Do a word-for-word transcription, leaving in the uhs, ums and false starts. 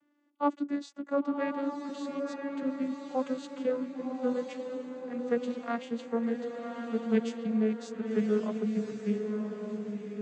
After this, the cultivator proceeds to the potter's kiln in the village and fetches ashes from it, with which he makes the figure of a human being.